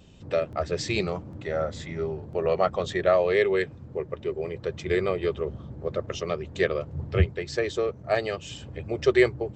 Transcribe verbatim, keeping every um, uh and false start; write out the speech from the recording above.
asesino que ha sido por lo demás considerado héroe por el Partido Comunista Chileno y otros, otras personas de izquierda. treinta y seis años es mucho tiempo